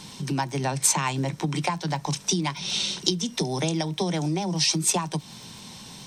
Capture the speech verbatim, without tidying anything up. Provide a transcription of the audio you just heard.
dell'Alzheimer, pubblicato da Cortina Editore. L'autore è un neuroscienziato